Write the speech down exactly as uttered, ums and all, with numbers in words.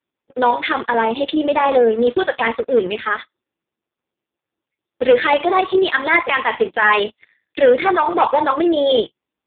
น้องทำอะไรให้พี่ไม่ได้เลยมีผู้จัดการคนอื่นไหมคะหรือใครก็ได้ที่มีอำนาจการตัดสินใจหรือถ้าน้องบอกว่าน้องไม่มี